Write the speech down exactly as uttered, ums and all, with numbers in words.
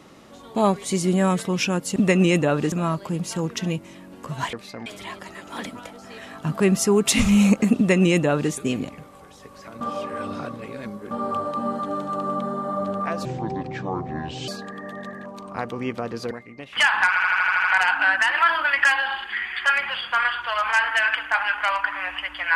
Pa, se izvinjavam slušalcima da nije dobro. Ako im se učini, govari, Dragana, molim te. Ako im se učini da nije dobro snimljeno. As for the charges, I believe I deserve recognition. Da li možeš da mi kažeš šta misliš o tome što mlade devojke stavljaju provokativne slike na